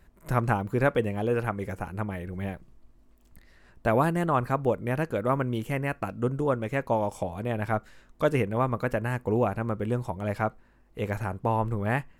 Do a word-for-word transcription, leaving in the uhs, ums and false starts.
คำถามคือถ้าเป็นอย่างนั้นเราจะทำเอกสารทำไมถูกไหมฮะแต่ว่าแน่นอนครับบทเนี้ยถ้าเกิดว่ามันมีแค่เนี้ยตัดด้วนๆไปแค่กกขเนี่ยนะครับก็จะเห็นได้ว่ามันก็จะน่ากลัวถ้ามันเป็นเรื่องของอะไรครับเอกสารปลอมถูกไหม